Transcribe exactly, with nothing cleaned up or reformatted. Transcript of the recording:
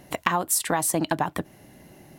without stressing about the